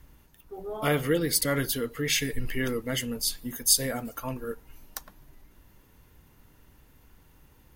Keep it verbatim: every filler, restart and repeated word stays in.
I have really started to appreciate imperial measurements. You could say I'm a convert.